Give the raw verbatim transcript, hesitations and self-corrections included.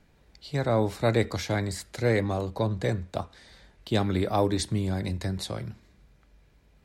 Hieraŭ Fradeko ŝajnis tre malkontenta, kiam li aŭdis miajn intencojn.